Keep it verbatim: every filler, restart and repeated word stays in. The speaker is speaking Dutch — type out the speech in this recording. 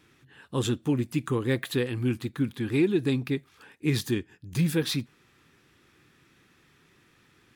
Als het politiek correcte en multiculturele denken is de diversiteit